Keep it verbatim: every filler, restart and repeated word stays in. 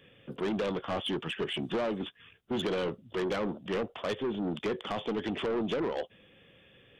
bring down the cost of your prescription drugs, who's going to bring down, you know, prices and get costs under control in general.